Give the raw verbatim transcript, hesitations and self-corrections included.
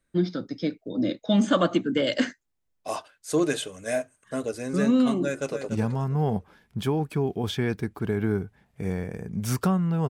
の人って結構ね、コンサバティブで。あ、そうでしょうね。なんか全然考え方とか、うん、山の状況を教えてくれる、えー、図鑑のよう